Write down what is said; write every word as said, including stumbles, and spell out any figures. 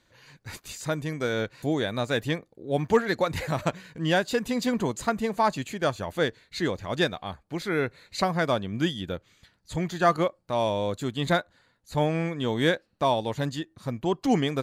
餐厅的服务员呢在听，我们不是这观点啊，你要先听清楚，餐厅发起去掉小费是有条件的啊，不是伤害到你们的利益的。从芝加哥到旧金山，从纽约到洛杉矶，很多著名的